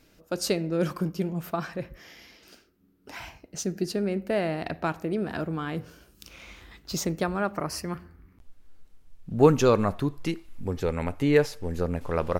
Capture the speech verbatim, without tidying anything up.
facendo e lo continuo a fare. Semplicemente è parte di me ormai. Ci sentiamo alla prossima. Buongiorno a tutti, buongiorno Mattias, buongiorno ai collaboratori.